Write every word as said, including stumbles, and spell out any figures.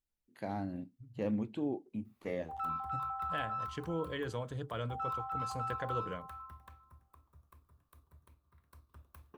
Cara, que é muito interno. É, é tipo eles ontem reparando que eu tô começando a ter cabelo branco.